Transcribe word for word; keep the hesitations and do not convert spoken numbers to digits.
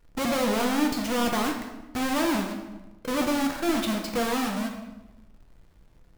Would they warn you to draw back? Be warned. It would encourage you to go on.